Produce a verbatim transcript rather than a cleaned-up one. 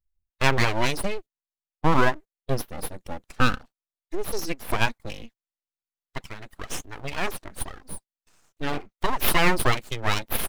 Am I lazy? Or is this a good path? This is exactly the kind of question that we ask ourselves. Now, that sounds like he writes